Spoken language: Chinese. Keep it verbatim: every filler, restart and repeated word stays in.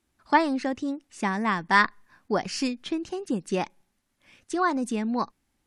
欢迎收听小喇叭，我是春天姐姐。今晚的节目，